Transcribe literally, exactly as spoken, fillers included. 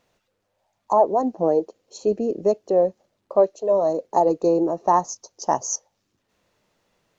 At one point, she beat Viktor Korchnoi at a game of fast chess.